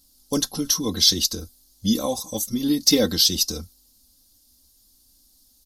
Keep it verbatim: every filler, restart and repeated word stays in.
und Kulturgeschichte wie auch auf Militärgeschichte.